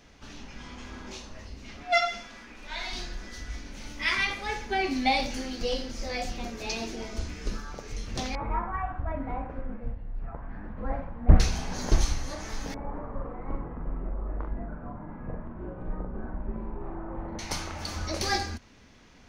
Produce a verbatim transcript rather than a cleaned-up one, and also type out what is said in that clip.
I have like my measuring so I can measure. But I have like my measuring. What